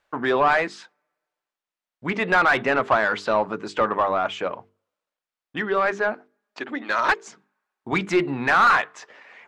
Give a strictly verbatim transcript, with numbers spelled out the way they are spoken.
realize we did not identify ourselves at the start of our last show. You realize that? Did we not? We did not.